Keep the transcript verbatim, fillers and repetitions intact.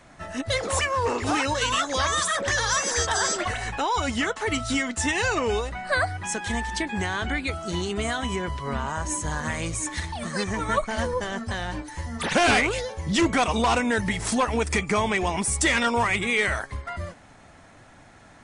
Two lovely lady lovers. Oh, you're pretty cute, too. Huh? So can I get your number, your email, your bra size? Hey! You got a lot of nerve to be flirting with Kagome while I'm standing right here.